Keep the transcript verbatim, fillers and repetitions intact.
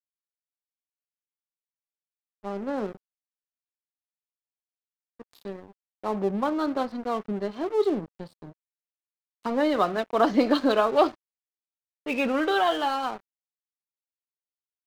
글쎄요. 난 못 만난다 생각을 근데 해 보진 못했어요. 당연히 만날 거라 생각을 하고 되게 룰루랄라